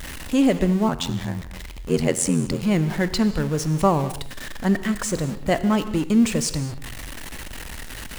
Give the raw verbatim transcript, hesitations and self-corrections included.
He had been watching her. It had seemed to him her temper was involved, an accident that might be interesting.